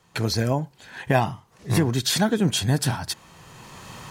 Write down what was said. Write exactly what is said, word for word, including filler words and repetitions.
여보세요? 야, 이제 응. 우리 친하게 좀 지내자.